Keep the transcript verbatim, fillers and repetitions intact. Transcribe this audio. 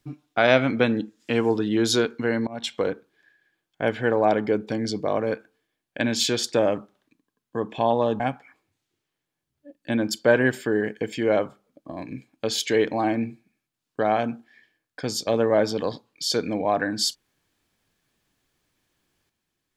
I haven't been able to use it very much, but I've heard a lot of good things about it. And it's just a Rapala app. And it's better for if you have um, a straight line rod, because otherwise it'll sit in the water and